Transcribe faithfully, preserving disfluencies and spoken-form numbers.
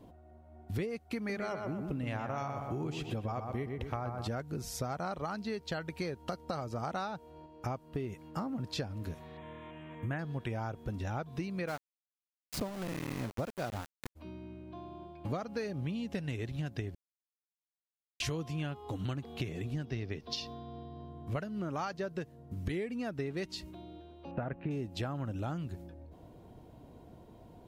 ਵੇਖ ਕੇ ਮੇਰਾ ਰੂਪ ਨਿਆਰਾ, ਹੋਸ਼ ਗਵਾ ਬੈਠਾ ਜਗ ਸਾਰਾ। ਰਾਂਝੇ ਛੱਡ ਕੇ ਤਖਤ ਹਜ਼ਾਰਾ, ਆਪੇ ਆਵਣ ਝੰਗ। ਮੈਂ ਮੁਟਿਆਰ ਪੰਜਾਬ ਦੀ, ਮੇਰਾ ਸੋਹਣੇ ਵਰਗਾ ਰੰਗ। ਵਰਦੇ ਮੀਂਹ ਤੇ ਨੇਰੀਆਂ ਦੇ ਸ਼ੋਧੀਆਂ ਘੁੰਮਣ ਘੇਰੀਆਂ ਦੇ ਵਿੱਚ, ਵੜਨ ਲਾ ਜਦ ਬੇੜੀਆਂ ਦੇ ਵਿੱਚ, ਤਰ ਕੇ ਜਾਵਣ ਲੰਘ।